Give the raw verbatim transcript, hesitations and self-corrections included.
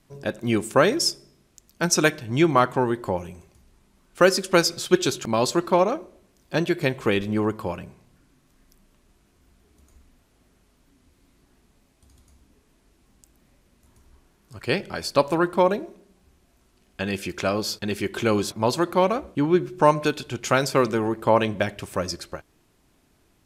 Add new phrase and select new macro recording. PhraseExpress switches to mouse recorder and you can create a new recording. Okay, I stop the recording. And if you close and if you close mouse recorder, you will be prompted to transfer the recording back to PhraseExpress.